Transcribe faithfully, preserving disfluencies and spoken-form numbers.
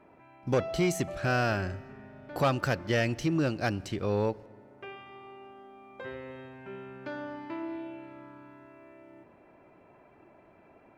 บทที่สิบห้าความขัดแย้งที่เมืองอันทิโอก